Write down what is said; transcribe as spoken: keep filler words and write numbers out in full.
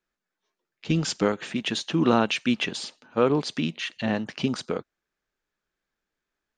Kingsburg features two large beaches, Hurdles Beach and Kingsburg.